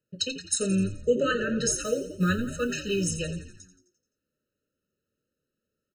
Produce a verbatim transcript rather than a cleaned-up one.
zum Oberlandeshauptmann von Schlesien.